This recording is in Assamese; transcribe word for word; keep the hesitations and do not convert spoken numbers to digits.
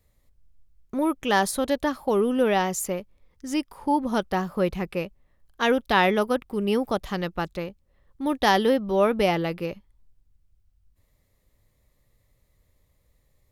মোৰ ক্লাছত এটা সৰু ল'ৰা আছে যি খুব হতাশ হৈ থাকে আৰু তাৰ লগত কোনেও কথা নাপাতে। মোৰ তালৈ বৰ বেয়া লাগে।